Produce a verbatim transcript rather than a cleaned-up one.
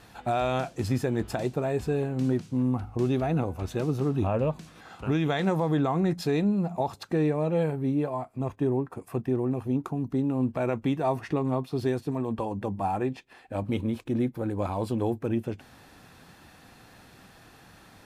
Äh, es ist eine Zeitreise mit dem Rudi Weinhofer. Servus Rudi. Hallo. Rudi Weinhofer habe ich lange nicht gesehen, achtziger Jahre, wie ich nach Tirol, von Tirol nach Wien gekommen bin und bei Rapid aufgeschlagen habe, das erste Mal unter Otto Baric. Er hat mich nicht geliebt, weil ich war Haus- und Hofberichterstatter.